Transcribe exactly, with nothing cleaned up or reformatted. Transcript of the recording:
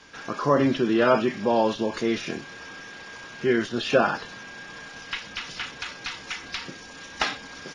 according to the object ball's location. Here's the shot.